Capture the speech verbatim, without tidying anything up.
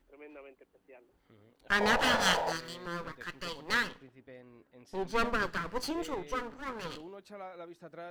tremendamente especial。啊，那当然了，你们分かっていない。部分吧搞不清楚状况呢。